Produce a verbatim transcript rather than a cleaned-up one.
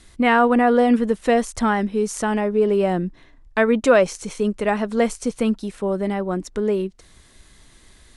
Now, when I learn for the first time whose son I really am, I rejoice to think that I have less to thank you for than I once believed.